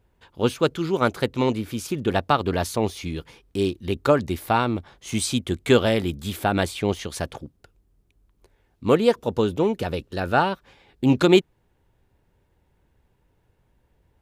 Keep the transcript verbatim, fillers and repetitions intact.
reçoit toujours un traitement difficile de la part de la censure et l'école des femmes suscite querelles et diffamations sur sa troupe. Molière propose donc, avec l'Avare, une comédie